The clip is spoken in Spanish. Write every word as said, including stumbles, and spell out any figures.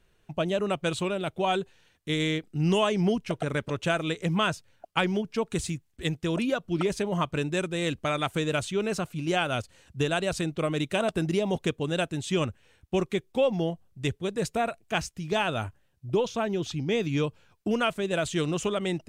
acompañar a una persona en la cual eh, no hay mucho que reprocharle. Es más, hay mucho que si en teoría pudiésemos aprender de él. Para las federaciones afiliadas del área centroamericana tendríamos que poner atención, porque cómo después de estar castigada dos años y medio, una federación no solamente